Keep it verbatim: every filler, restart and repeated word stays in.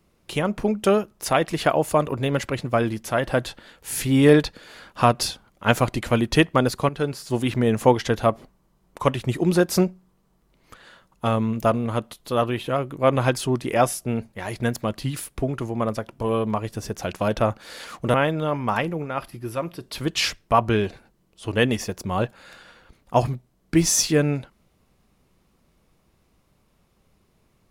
Kernpunkte, zeitlicher Aufwand und dementsprechend, weil die Zeit halt fehlt, hat einfach die Qualität meines Contents, so wie ich mir ihn vorgestellt habe, konnte ich nicht umsetzen. Ähm, dann hat dadurch, ja, waren halt so die ersten, ja, ich nenne es mal Tiefpunkte, wo man dann sagt, mache ich das jetzt halt weiter. Und meiner Meinung nach die gesamte Twitch-Bubble, so nenne ich es jetzt mal, auch ein bisschen